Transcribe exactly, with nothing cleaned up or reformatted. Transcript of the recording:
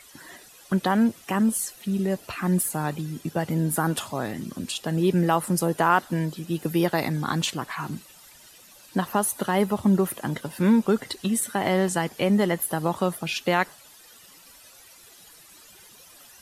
Und dann ganz viele Panzer, die über den Sand rollen. Und daneben laufen Soldaten, die die Gewehre im Anschlag haben. Nach fast drei Wochen Luftangriffen rückt Israel seit Ende letzter Woche verstärkt